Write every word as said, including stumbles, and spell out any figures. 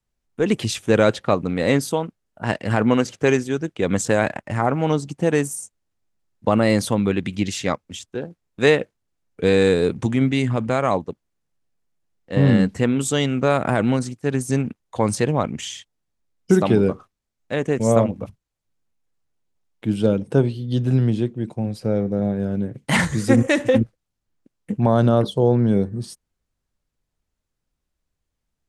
Böyle keşiflere aç kaldım ya. En son He- Hermanos Gitarez izliyorduk ya. Mesela Hermanos Gitarez bana en son böyle bir giriş yapmıştı. Ve e, bugün bir haber aldım. E, Hmm. Temmuz ayında Hermanos Gitarez'in konseri varmış İstanbul'da. Türkiye'de. Evet, evet, İstanbul'da. Wow. Güzel. Tabii ki gidilmeyecek bir konser daha yani. Bizim manası olmuyor.